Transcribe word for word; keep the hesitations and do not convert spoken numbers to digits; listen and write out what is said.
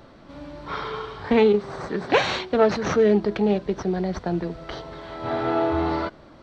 Jesus, det var så skönt och knepigt som man nästan dog.